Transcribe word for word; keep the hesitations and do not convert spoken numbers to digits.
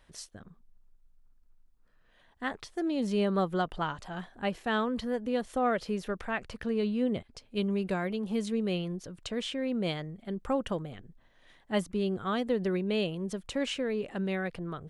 them. At the Museum of La Plata, I found that the authorities were practically a unit in regarding his remains of tertiary men and proto-men as being either the remains of tertiary American monkeys